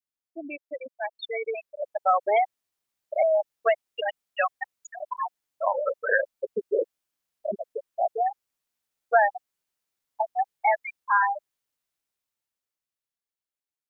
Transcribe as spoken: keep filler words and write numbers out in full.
can be pretty frustrating in the moment and when you feel like you don't necessarily have control over the situation in the present. But I guess every time